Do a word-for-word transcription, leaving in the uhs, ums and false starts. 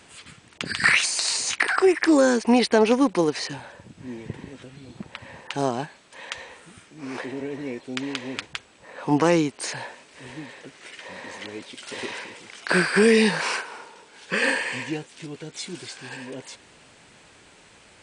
Какой класс! Миш, там же выпало все. Нет, это не. А? Нет, он роняет, он не может. Он боится. Зайчик хороший. Какая? Иди от, вот отсюда, что отсюда.